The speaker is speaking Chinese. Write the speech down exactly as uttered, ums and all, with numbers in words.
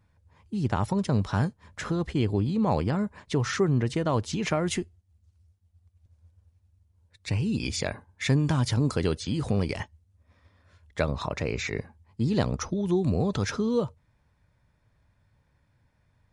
一打方向盘，车屁股一冒烟就顺着街道疾驰而去。这一下沈大强可就急红了眼。正好这时一辆出租摩托车